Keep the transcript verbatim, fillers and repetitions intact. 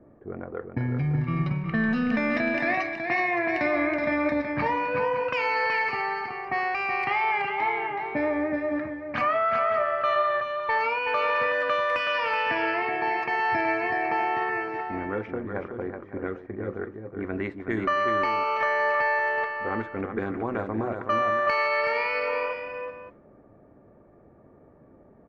to another, to another. Remember, I showed you how to play two notes together, even these two. But I'm just going to bend one of them up.